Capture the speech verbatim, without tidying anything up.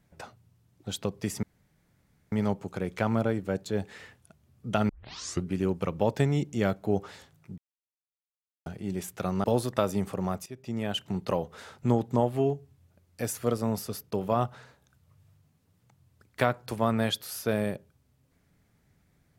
Защото ти си минал покрай камера и вече данните са били обработени и ако или страна ползва тази информация, ти нямаш контрол. Но отново е свързано с това как това нещо се